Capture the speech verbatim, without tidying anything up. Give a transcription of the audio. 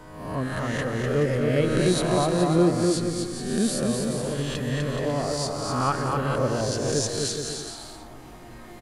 On angry bodily movements, do so according to internal laws, not in accordance with physics.